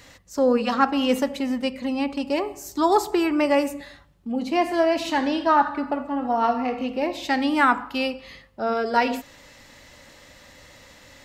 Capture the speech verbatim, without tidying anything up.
सो so, यहाँ पे ये सब चीज़ें दिख रही हैं, ठीक है। स्लो स्पीड में गाइस मुझे ऐसा लग रहा है शनि का आपके ऊपर प्रभाव है, ठीक है। शनि आपके लाइफ